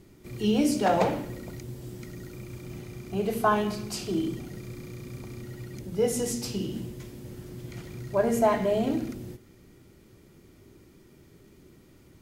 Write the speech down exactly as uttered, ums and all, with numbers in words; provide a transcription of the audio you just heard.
E is dough. I need to find T. This is T. What is that name?